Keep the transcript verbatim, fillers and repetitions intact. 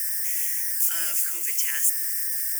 of COVID tests.